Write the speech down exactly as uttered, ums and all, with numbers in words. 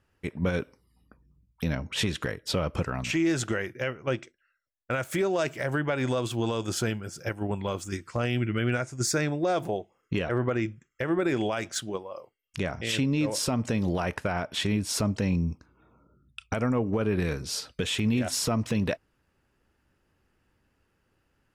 but you know, she's great. So I put her on. She there. is great. Like, and I feel like everybody loves Willow the same as everyone loves The Acclaimed, maybe not to the same level. Yeah. Everybody, everybody likes Willow. Yeah. And she needs so, something like that. She needs something. I don't know what it is, but she needs yeah. something to